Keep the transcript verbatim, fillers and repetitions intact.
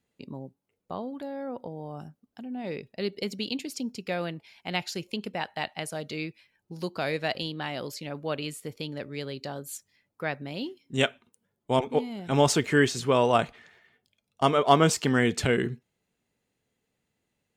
a bit more bolder, or I don't know. It'd, it'd be interesting to go and, and actually think about that as I do look over emails. You know, what is the thing that really does grab me? Yep. Well, I'm, yeah. I'm also curious as well. Like, I'm I'm a skim reader too,